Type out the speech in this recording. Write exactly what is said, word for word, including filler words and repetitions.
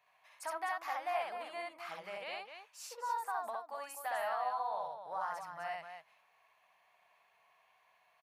정답 달래. 우리는 달래를 심어서 먹고 있어요. 와, 정말